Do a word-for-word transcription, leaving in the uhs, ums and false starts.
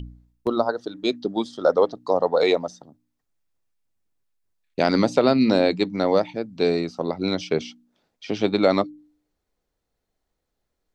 كل حاجة في البيت تبوظ في الأدوات الكهربائية مثلا. يعني مثلا جبنا واحد يصلح لنا الشاشة. الشاشة دي لقيناها.